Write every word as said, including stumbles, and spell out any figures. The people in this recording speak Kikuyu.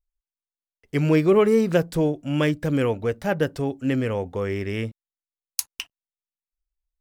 Imwe igũrũ rĩa ithatũ maita mĩrongo ĩtandatũ nĩ mĩrongo ĩrĩ.